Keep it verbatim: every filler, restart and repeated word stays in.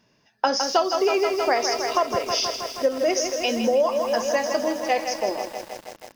Associated Press published the list in more accessible text form.